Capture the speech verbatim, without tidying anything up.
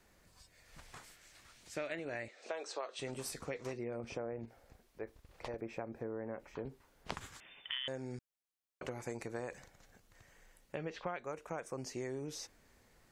So anyway, thanks for watching. Just a quick video showing the Kirby shampoo in action. Um, what do I think of it? Um, it's quite good, quite fun to use.